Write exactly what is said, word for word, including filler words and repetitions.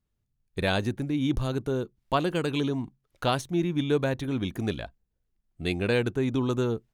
രാജ്യത്തിന്റെ ഈ ഭാഗത്ത് പല കടകളിലും കാശ്മീരി വില്ലോ ബാറ്റുകൾ വിൽക്കുന്നില്ല. നിങ്ങടെ അടുത്ത് ഇത് ഉള്ളത്